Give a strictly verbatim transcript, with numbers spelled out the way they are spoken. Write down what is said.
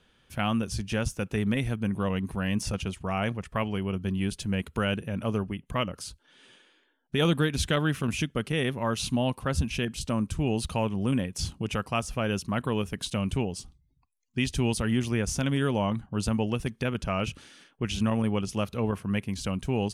found that suggests that they may have been growing grains such as rye, which probably would have been used to make bread and other wheat products. The other great discovery from Shukpa Cave are small crescent-shaped stone tools called lunates, which are classified as microlithic stone tools. These tools are usually a centimeter long, resemble lithic debitage, which is normally what is left over from making stone tools,